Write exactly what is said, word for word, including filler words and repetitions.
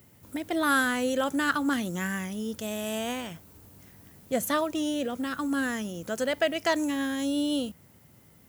ไม่เป็นไรรอบหน้าเอาใหม่ไงแกอย่าเศร้าดีรอบหน้าเอาใหม่เราจะได้ไปด้วยกันไง